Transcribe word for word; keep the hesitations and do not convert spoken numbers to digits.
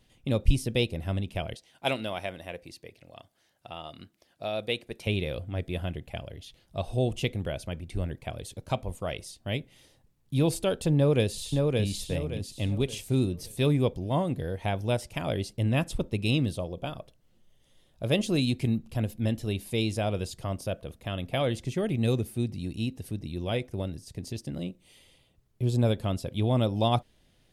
You know, a piece of bacon, how many calories? I don't know. I haven't had a piece of bacon in a while. Um, a baked potato might be one hundred calories. A whole chicken breast might be two hundred calories. A cup of rice, right? You'll start to notice, notice these things notice, and notice, which foods notice. fill you up longer, have less calories, and that's what the game is all about. Eventually, you can kind of mentally phase out of this concept of counting calories because you already know the food that you eat, the food that you like, the one that's consistently. Here's another concept. You want to lock